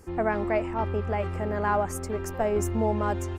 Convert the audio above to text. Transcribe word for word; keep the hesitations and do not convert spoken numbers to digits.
around Great Hartmead Lake and allow us to expose more mud